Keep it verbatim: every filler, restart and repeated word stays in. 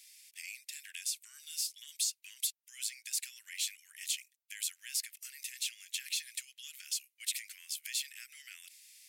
Pain, tenderness, firmness, lumps, bumps, bruising, discoloration, or itching. There's a risk of unintentional injection into a blood vessel, which can cause vision abnormality.